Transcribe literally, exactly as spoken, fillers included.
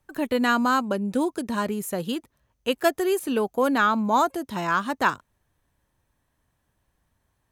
આ ઘટનામાં બંદૂકધારી સહિત એકત્રીસ લોકોના મોત થયા હતા.